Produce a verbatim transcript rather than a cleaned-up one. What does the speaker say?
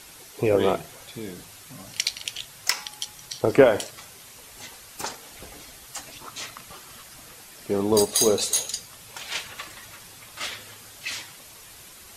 Yeah, Three, right. two, one. Okay. Give it a little twist.